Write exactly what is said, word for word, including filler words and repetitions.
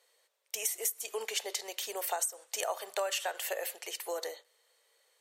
Dies ist die ungeschnittene Kinofassung, die auch in Deutschland veröffentlicht wurde.